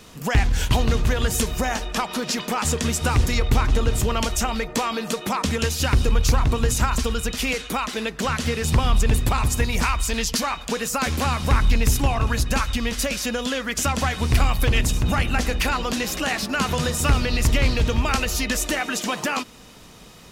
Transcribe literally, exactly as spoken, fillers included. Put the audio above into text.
Rap on the real, it's a rap. How could you possibly stop the apocalypse when I'm atomic bombing the populace? Shock the metropolis, hostile as a kid popping a Glock at his mom's and his pops. Then he hops in his drop with his iPod rocking his slaughterous documentation of lyrics. I write with confidence, write like a columnist slash novelist. I'm in this game to demolish it, establish my dominance.